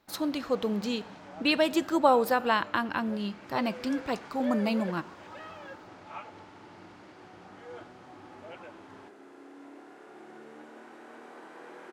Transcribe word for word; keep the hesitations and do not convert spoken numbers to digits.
सन्देह दं दि बेबायदि गोबाव जाब्ला आं आंनि कानेक्टिं फ्लाइटखौ मोन्नाय नङा।